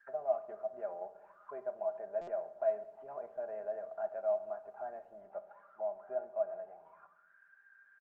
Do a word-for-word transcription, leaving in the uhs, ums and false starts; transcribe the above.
ก็ต้องรอคิวครับเดี๋ยวคุยกับหมอเสร็จแล้วเดี๋ยวไปที่ห้องเอ็กซเรย์แล้วเดี๋ยวอาจจะรอประมาณสิบห้านาทีแบบวอร์มเครื่องก่อนอะไรอย่างนี้ครับ